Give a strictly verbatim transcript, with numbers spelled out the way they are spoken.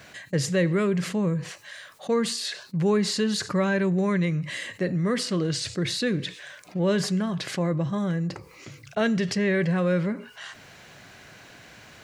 As they rode forth, hoarse voices cried a warning that merciless pursuit was not far behind. Undeterred, however,